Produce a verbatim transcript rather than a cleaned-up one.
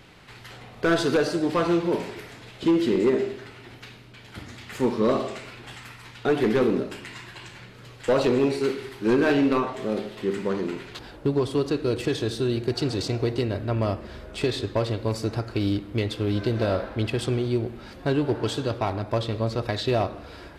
但是在事故发生后，经检验符合安全标准的，保险公司仍然应当要给付保险金。如果说这个确实是一个禁止性规定的，那么确实保险公司它可以免除一定的明确说明义务。那如果不是的话，那保险公司还是要